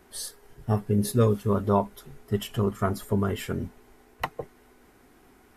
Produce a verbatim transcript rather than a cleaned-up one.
Startups have been slow to adopt digital transformation.